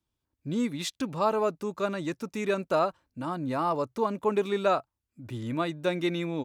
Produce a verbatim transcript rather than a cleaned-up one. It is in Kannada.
ನೀವ್ ಇಷ್ಟ್ ಭಾರವಾದ್ ತೂಕನ ಎತ್ತುತೀರಿ ಅಂತ ನಾನ್ ಯಾವತ್ತೂ ಅನ್ಕೊಂಡಿರ್ಲಿಲ್ಲ! ಭೀಮ ಇದ್ದಂಗೆ ನೀವು!